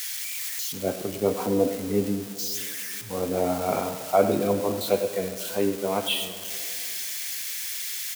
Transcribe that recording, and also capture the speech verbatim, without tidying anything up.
لا تعجبها محمد هنيدي ولا عادل إمام برضه ساعتها كان خايب ما عادش